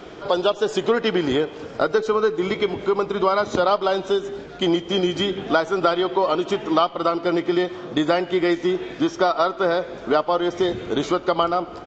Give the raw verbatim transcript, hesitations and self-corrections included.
पंजाब से सिक्योरिटी भी ली है। अध्यक्ष महोदय, दिल्ली के मुख्यमंत्री द्वारा शराब लाइसेंस की नीति निजी लाइसेंसधारियों को अनुचित लाभ प्रदान करने के लिए डिजाइन की गई थी, जिसका अर्थ है व्यापारियों से रिश्वत कमाना।